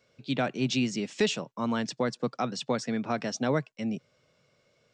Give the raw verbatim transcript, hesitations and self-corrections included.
Bookie dot A G is the official online sportsbook of the Sports Gaming Podcast Network and the